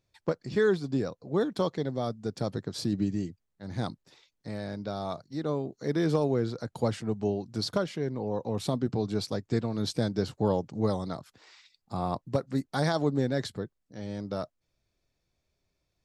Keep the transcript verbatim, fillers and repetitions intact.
But here's the deal. We're talking about the topic of C B D and hemp. And, uh, you know, it is always a questionable discussion, or or some people just like they don't understand this world well enough. Uh, but we, I have with me an expert, and uh,